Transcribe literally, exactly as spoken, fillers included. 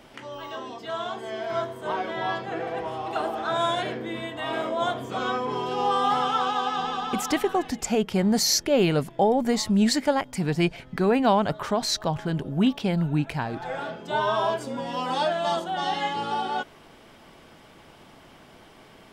I know just what's the matter, 'cause I've been there once or twice. It's difficult to take in the scale of all this musical activity going on across Scotland week in, week out.